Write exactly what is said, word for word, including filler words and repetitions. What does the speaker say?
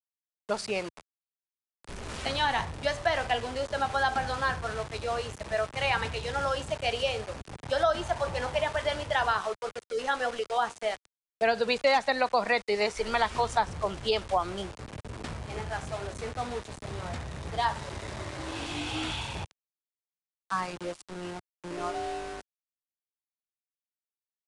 Lo siento. Señora, yo espero que algún día usted me pueda perdonar por lo que yo hice, pero créame que yo no lo hice queriendo. Yo lo hice porque no quería perder mi trabajo y porque su hija me obligó a hacer. Pero tuviste de hacer lo correcto y decirme las cosas con tiempo a mí. Tienes razón, lo siento mucho, señora. Gracias. Ay, Dios mío, señor.